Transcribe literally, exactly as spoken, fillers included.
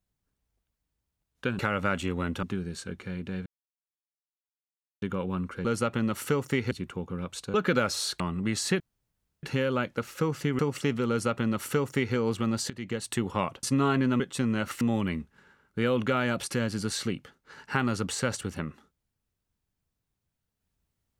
Don't Caravaggio won't do this, okay, David? You got one critic up in the filthy hit you talker upstairs. Look at us, on. We sit here like the filthy, filthy villas up in the filthy hills when the city gets too hot. It's nine in the rich in their morning. The old guy upstairs is asleep. Hannah's obsessed with him.